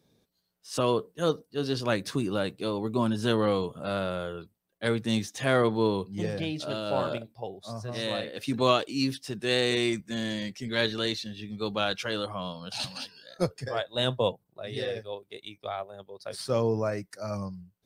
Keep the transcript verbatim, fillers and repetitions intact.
So he'll, he'll just like tweet like, yo, we're going to zero. Uh, everything's terrible. Yeah. Engagement uh, farming posts. Uh-huh. Yeah, like, if you bought E T H today, then congratulations, you can go buy a trailer home or something like that. Okay. Right, Lambo. Like, yeah, yeah go get E T H, buy a Lambo type. So, like, um,